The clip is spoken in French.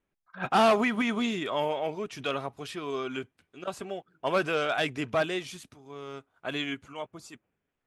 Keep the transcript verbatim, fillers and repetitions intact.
Ah oui, oui, oui. En, en gros, tu dois le rapprocher au, le... Non, c'est bon. En mode euh, avec des balais juste pour euh, aller le plus loin possible.